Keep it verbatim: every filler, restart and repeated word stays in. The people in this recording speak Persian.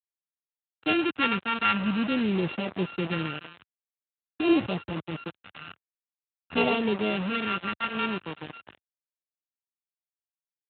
زنگی تلفن در حدود نیمه شب به صدا آمد. نمیخواستم پاسخ بدم. خبرنگارها رقم نمی‌دادند.